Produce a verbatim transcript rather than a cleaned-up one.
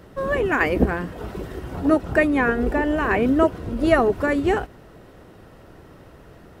ไม่หลายค่ะนกกระยางก็หลายนกเหยี่ยวก็เยอะ